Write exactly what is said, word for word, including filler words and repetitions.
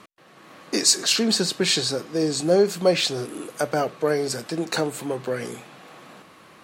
It's extremely suspicious that there is no information about brains that didn't come from a brain.